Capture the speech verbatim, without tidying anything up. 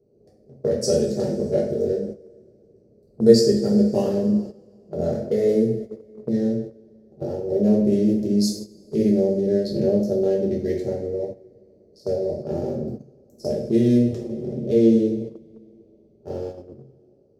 right-sided triangle calculator. I'm basically trying to find uh, A here. Um, we know B, B's eighty millimeters. We know it's a ninety degree triangle. So um, side B, A, um,